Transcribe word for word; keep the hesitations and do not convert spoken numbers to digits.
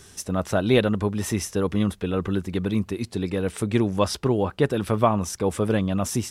att så här, ledande publicister, opinionsbildare och politiker bör inte ytterligare förgrova språket eller förvanska och förvränga nazism